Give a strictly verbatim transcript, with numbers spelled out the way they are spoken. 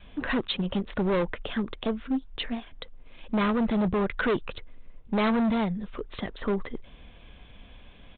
Crouching against the wall, could count every tread. Now and then a board creaked. Now and then the footsteps halted.